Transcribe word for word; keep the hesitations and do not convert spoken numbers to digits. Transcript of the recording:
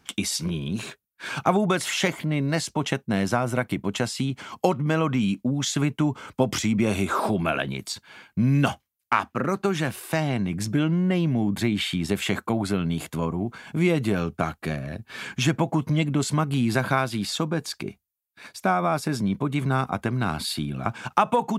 i sníh a vůbec všechny nespočetné zázraky počasí od melodií úsvitu po příběhy chumelenic. No, a protože Fénix byl nejmoudřejší ze všech kouzelných tvorů, věděl také, že pokud někdo s magií zachází sobecky, stává se z ní podivná a temná síla a pokud